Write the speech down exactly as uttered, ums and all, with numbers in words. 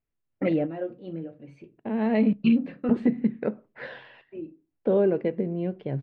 Me llamaron y me lo ofrecieron. Ay, Entonces, sí, todo lo que he tenido que